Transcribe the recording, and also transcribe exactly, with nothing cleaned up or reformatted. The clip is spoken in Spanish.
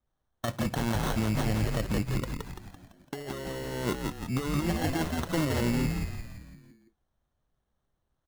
aplican la ciencia en esta película. Pero yo creo que es como un